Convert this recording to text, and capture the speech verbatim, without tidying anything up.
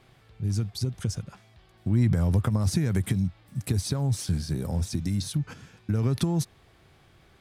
les épisodes précédents. Oui, bien, on va commencer avec une question. C'est, c'est, on s'est déçus. Le retour